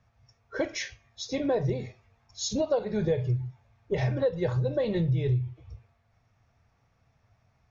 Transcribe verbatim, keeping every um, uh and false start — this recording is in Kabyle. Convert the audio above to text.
Kečč s timmad-ik tessneḍ agdud-agi, iḥemmel ad yexdem ayen n diri.